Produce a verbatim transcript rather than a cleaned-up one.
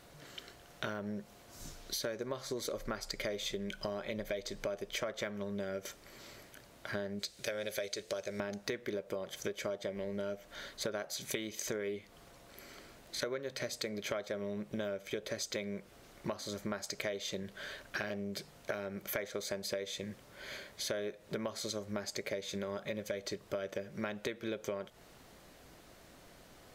Um, so the muscles of mastication are innervated by the trigeminal nerve, and they're innervated by the mandibular branch of the trigeminal nerve, so that's V three. So when you're testing the trigeminal nerve, you're testing muscles of mastication and um, facial sensation. So the muscles of mastication are innervated by the mandibular branch.